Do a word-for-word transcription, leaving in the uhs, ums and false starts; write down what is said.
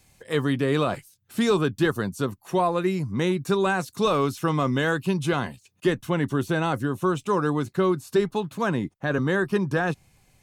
everyday life. Feel the difference of quality, made-to-last clothes from American Giant. Get twenty percent off your first order with code staple twenty at American Giant.